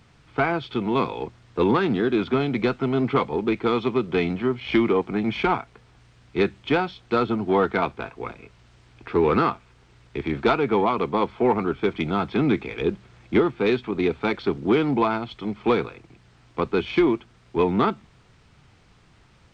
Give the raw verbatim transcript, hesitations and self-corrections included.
Fast and low, the lanyard is going to get them in trouble because of the danger of chute-opening shock. It just doesn't work out that way. True enough, if you've got to go out above four hundred fifty knots indicated, you're faced with the effects of wind blast and flailing. But the chute will not